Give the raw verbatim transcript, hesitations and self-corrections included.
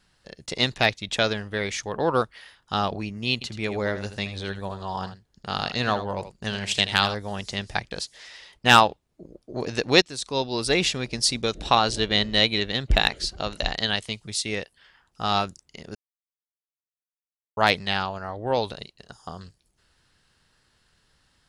to impact each other in very short order, uh, we need to be aware of the things that are going on uh, in our world and understand how they're going to impact us. Now, with, with this globalization, we can see both positive and negative impacts of that, and I think we see it uh, right now in our world. Um,